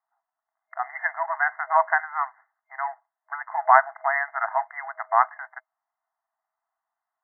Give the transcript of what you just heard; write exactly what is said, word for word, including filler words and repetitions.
Um, you can Google this. There's all kinds of, you know, really cool Bible plans that'll help you with the boxes to